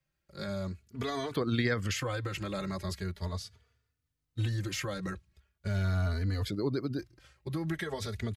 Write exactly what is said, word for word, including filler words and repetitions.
Eh, bland annat då Lev Schreiber, som jag lärde mig att han ska uttalas. Liv Schreiber eh, är med också. Och, det, och, det, och då brukar det vara så att man